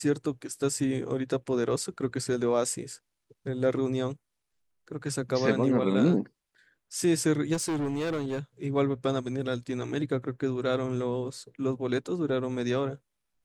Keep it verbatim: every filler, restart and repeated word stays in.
cierto que está así ahorita poderoso, creo que es el de Oasis, en la reunión. Creo que se Se acabaron van a igual la... reunir. Sí, se, re- ya se reunieron ya. Igual van a venir a Latinoamérica, creo que duraron los, los boletos, duraron media hora.